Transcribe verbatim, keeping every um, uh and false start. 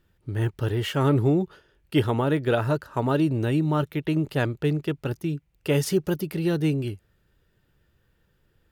मैं परेशान हूँ कि हमारे ग्राहक हमारी नई मार्केटिंग कैम्पेन के प्रति कैसी प्रतिक्रिया देंगे।